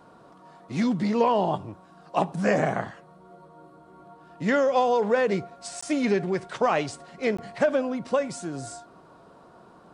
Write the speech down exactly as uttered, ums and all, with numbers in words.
You belong up there. You're already seated with Christ in heavenly places.